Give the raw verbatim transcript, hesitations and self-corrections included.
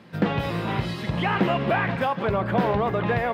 She got her backed up in a corner of the damn